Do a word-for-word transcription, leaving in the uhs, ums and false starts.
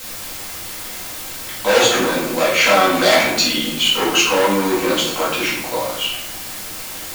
Ulstermen like Sean McEntee spoke strongly against the partition clause.